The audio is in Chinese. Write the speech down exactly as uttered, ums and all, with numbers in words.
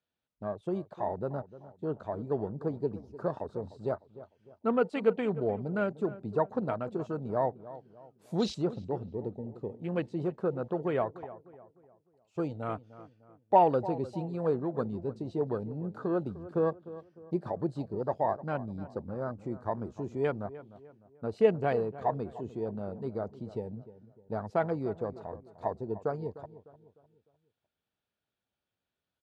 啊，所以考的呢就是考一个文科一个理科，好像是这样。那么这个对我们呢就比较困难了，就是你要复习很多很多的功课，因为这些课呢都会要考。所以呢报了这个心，因为如果你的这些文科理科你考不及格的话，那你怎么样去考美术学院呢？那现在考美术学院呢，那个要提前两三个月就要考考这个专业考。